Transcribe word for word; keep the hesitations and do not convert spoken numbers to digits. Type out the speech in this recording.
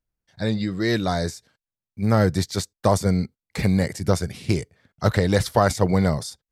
And then you realize, no, this just doesn't connect. It doesn't hit. Okay, let's find someone else.